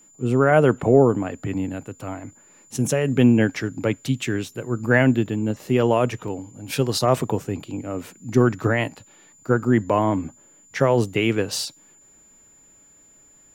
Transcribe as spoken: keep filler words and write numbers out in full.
was rather poor in my opinion at the time, since I had been nurtured by teachers that were grounded in the theological and philosophical thinking of George Grant, Gregory Baum, Charles Davis.